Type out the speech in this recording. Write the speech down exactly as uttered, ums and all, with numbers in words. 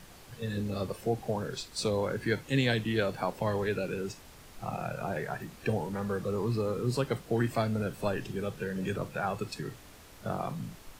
in uh, the Four Corners. So if you have any idea of how far away that is, uh, I, I don't remember, but it was a it was like a forty-five minute flight to get up there and to get up to altitude. Um,